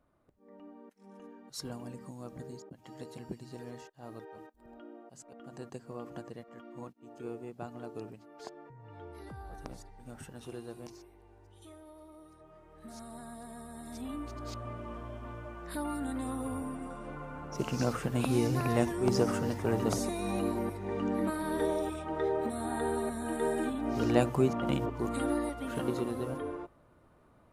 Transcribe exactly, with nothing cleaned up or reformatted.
আসসালামু আলাইকুম, আপনাদের স্মার্ট টেকনিক্যাল ভিডিও চ্যানেলে স্বাগত। আজকে আপনাদের দেখাবো আপনাদের অ্যান্ড্রয়েড ফোনটি কীভাবে বাংলা করবেন। প্রথমে সেটিং অপশনে চলে যাবেন। সেটিং অপশনে গিয়ে ল্যাঙ্গুয়েজ অপশনে চলে যাবেন। ল্যাঙ্গুয়েজ ইনপুট অপশনে চলে যাবেন।